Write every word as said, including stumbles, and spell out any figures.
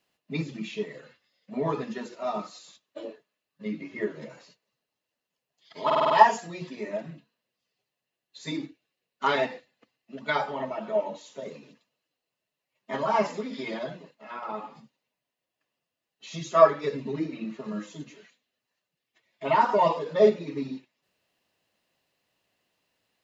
needs to be shared. More than just us need to hear this. Last weekend, see, I had got one of my dogs spayed. And last weekend, um, she started getting bleeding from her sutures. And I thought that maybe the